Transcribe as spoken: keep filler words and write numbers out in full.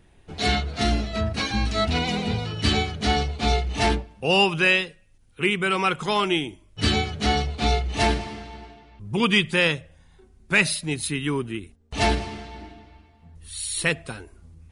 Ovde Libero Marconi. Budite pesnici, ljudi. Setan.